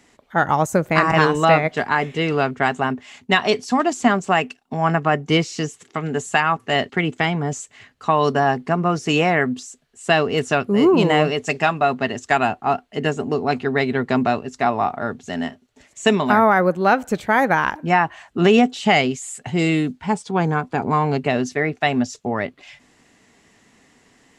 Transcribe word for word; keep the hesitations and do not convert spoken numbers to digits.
are also fantastic. I love, I do love dried lamb. Now, it sort of sounds like one of our dishes from the South that's pretty famous called uh, gumbo zierbes. So it's a, Ooh. you know, it's a gumbo, but it's got a, a, it doesn't look like your regular gumbo. It's got a lot of herbs in it. Similar. Oh, I would love to try that. Yeah. Leah Chase, who passed away not that long ago, is very famous for it.